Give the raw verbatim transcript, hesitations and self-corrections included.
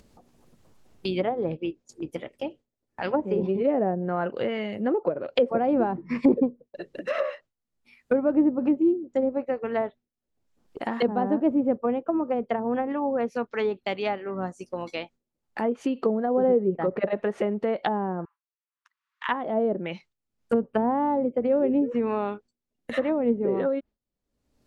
Vidrales, vi- vitral, ¿qué? Algo Eh, así. vidriera, no, algo, eh, no me acuerdo. Por Eso. ahí va. Pero para que sepa que sí, estaría espectacular. De paso Ajá. que si se pone como que detrás una luz, eso proyectaría luz así como que Ay, sí, con una bola de disco lucecita. que represente a, a, a Hermes. Total, estaría buenísimo. Estaría buenísimo. Pero